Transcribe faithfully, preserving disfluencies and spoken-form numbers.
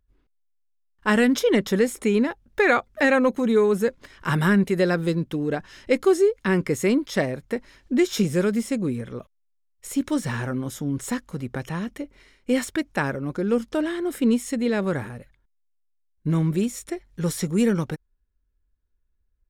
Arancina e Celestina però erano curiose, amanti dell'avventura, e così, anche se incerte, decisero di seguirlo. Si posarono su un sacco di patate e aspettarono che l'ortolano finisse di lavorare. Non viste, lo seguirono per